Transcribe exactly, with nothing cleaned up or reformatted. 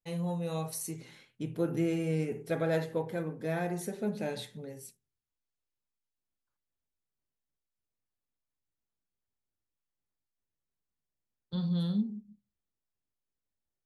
em home office e poder trabalhar de qualquer lugar, isso é fantástico mesmo. Uhum.